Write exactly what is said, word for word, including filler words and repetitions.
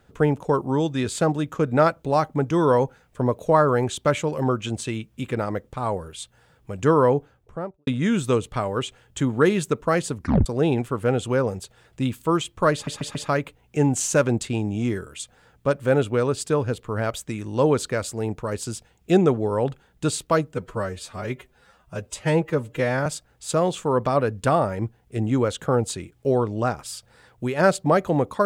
The Supreme Court ruled the Assembly could not block Maduro from acquiring special emergency economic powers. Maduro promptly used those powers to raise the price of gasoline for Venezuelans, the first price hike in seventeen years. But Venezuela still has perhaps the lowest gasoline prices in the world, despite the price hike. A tank of gas sells for about a dime in U S currency or less. We asked Michael McCarthy